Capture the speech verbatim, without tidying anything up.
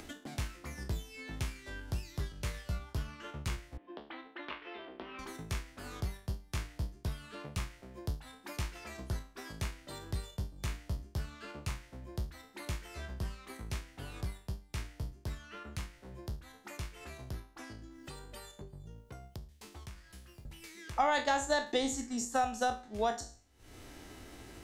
Alright guys, that basically sums up what